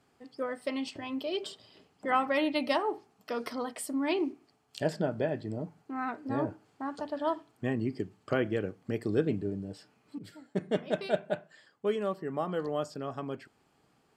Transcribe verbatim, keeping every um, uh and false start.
your finished rain gauge, you're all ready to go. Go collect some rain. That's not bad, you know? Uh, no, yeah. Not bad at all. Man, you could probably get a make a living doing this. Maybe. Well, you know, if your mom ever wants to know how much